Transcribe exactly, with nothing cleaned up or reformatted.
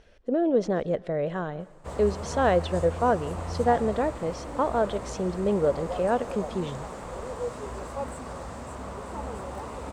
The moon was not yet very high. It was besides rather foggy, so that in the darkness all objects seemed mingled in chaotic confusion.